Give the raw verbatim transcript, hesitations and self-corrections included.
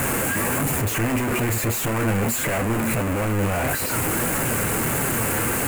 The stranger placed his sword in its scabbard and the boy relaxed.